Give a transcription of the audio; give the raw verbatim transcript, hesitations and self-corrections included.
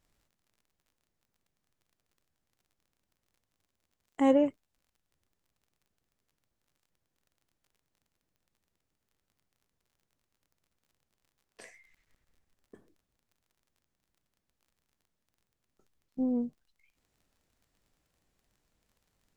अरे हम्म